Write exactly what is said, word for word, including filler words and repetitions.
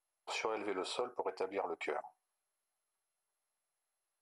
Surélever le sol pour établir le chœur.